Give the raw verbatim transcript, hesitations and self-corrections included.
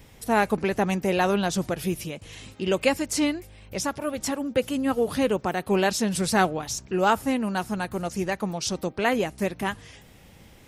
Está completamente helado en la superficie y lo que hace Chen es aprovechar un pequeño agujero para colarse en sus aguas. Lo hace en una zona conocida como Sotoplaya, cerca